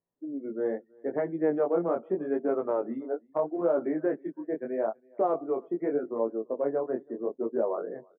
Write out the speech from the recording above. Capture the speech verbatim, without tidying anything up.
ရခိုင်ပြည်နယ်မြောက်ပိုင်းမှာဖြစ်နေတဲ့ပြဿနာသည်၁၉၄၈ခုနှစ်ကတည်းကစပြီးတော့ဖြစ်ခဲ့တဲ့ဆိုတော့ကျွန်တော်စပိုင်းကြောင်းနဲ့ရှင်းတော့ပြောပြပါတယ်